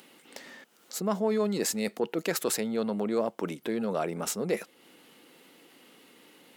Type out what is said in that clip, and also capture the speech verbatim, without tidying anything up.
スマホ用にですね、ポッドキャスト専用の無料アプリというのがありますので、